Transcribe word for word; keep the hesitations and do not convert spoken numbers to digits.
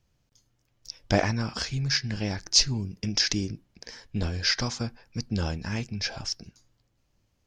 Bei einer chemischen Reaktion entstehen neue Stoffe mit neuen Eigenschaften.